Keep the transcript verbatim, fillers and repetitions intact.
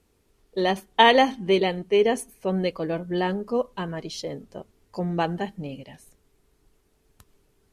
Las alas delanteras son de color blanco amarillento, con bandas negras.